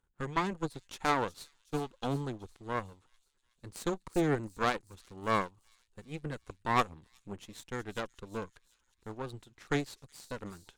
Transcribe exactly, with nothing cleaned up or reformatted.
Her mind was a chalice filled only with love, and so clear and bright was the love that even at the bottom, when she stirred it up to look, there wasn't a trace of sediment.